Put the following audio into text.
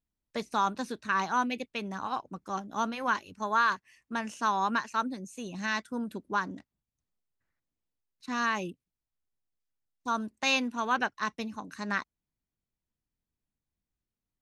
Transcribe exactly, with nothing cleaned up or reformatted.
ไปซ้อมแต่สุดท้ายอ้อไม่ได้เป็นนะอ้อออกมาก่อนอ้อไม่ไหวเพราะว่ามันซ้อมอะซ้อมถึงสี่ห้าทุ่มทุกวันอะใช่ซ้อมเต้นเพราะว่าแบบอ่ะเป็นของคณะ